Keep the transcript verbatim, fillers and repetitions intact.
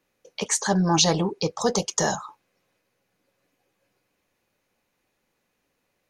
extrêmement jaloux et protecteur.